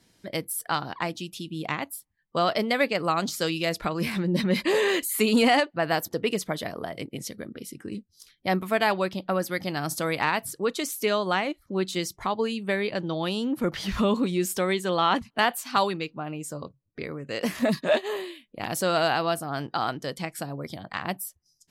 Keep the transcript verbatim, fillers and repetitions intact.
It's uh, I G T V ads. Well, it never get launched, so you guys probably haven't seen it, but that's the biggest project I led in Instagram, basically. Yeah, and before that, working, I was working on story ads, which is still live, which is probably very annoying for people who use stories a lot. That's how we make money, so bear with it. Yeah, so uh, I was on um, the tech side working on ads.